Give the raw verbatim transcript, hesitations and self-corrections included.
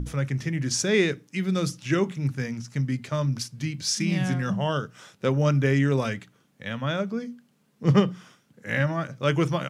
And I continue to say it, even those joking things can become deep seeds yeah. in your heart that one day you're like, am I ugly? Am I? Like with my,